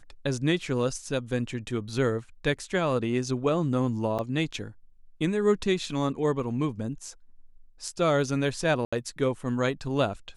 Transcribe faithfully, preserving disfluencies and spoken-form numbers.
As naturalists have ventured to observe, dextrality is a well-known law of nature. In their rotational and orbital movements, stars and their satellites go from right to left,